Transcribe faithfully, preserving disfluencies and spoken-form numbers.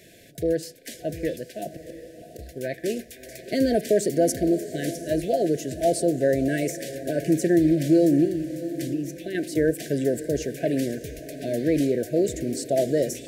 of course, up here at the top correctly. And then, of course, it does come with clamps as well, which is also very nice, uh, considering you will need these clamps here because, you're, of course, you're cutting your uh, radiator hose to install this.